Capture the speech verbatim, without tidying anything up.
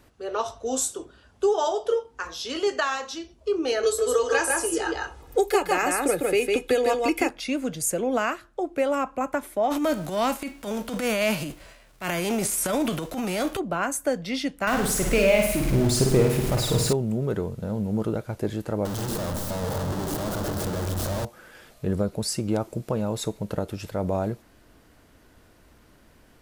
menor custo. Do outro, agilidade e menos burocracia. O cadastro é feito pelo aplicativo de celular ou pela plataforma gov ponto br. Para a emissão do documento, basta digitar o C P F. O C P F passou a ser o número, né, o número da carteira de trabalho digital. A carteira de trabalho digital, ele vai conseguir acompanhar o seu contrato de trabalho